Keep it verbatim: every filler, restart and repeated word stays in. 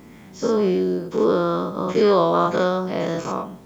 so you put a a pail of water at the top